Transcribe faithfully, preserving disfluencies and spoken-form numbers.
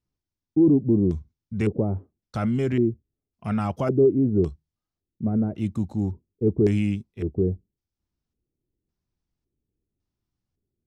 Urukpuru dịkwa ka mmiri ọ na-akwado izo mana ikuku ekweghị ekwe.